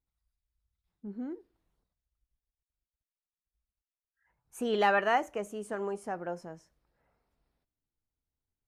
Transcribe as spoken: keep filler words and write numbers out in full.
Ujú. Sí, la verdad es que sí, son muy sabrosas.